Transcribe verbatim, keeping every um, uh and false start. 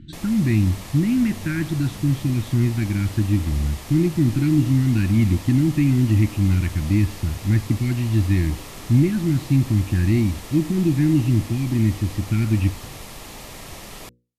Também, nem metade das consolações da graça divina. Quando encontramos um andarilho que não tem onde reclinar a cabeça, mas que pode dizer, mesmo assim confiarei, ou quando vemos um pobre necessitado de